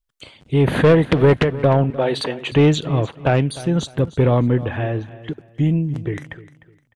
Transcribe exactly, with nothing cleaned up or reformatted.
He felt weighted down by centuries of time since the pyramid had been built.